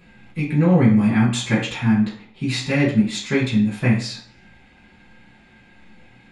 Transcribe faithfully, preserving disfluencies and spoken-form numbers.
Ignoring my outstretched hand, he stared me straight in the face.